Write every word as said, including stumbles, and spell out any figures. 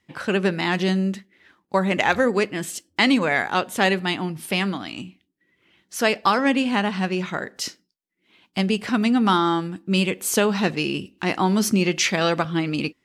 could have imagined or had ever witnessed anywhere outside of my own family. So I already had a heavy heart. And becoming a mom made it so heavy, I almost needed a trailer behind me to